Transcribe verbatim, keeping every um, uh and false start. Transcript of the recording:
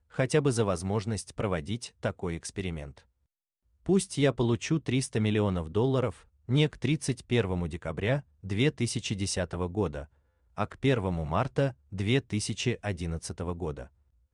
хотя бы за возможность проводить такой эксперимент. Пусть я получу триста миллионов долларов не к тридцать первому декабря две тысячи десятого года, а к первому марта две тысячи одиннадцатого года.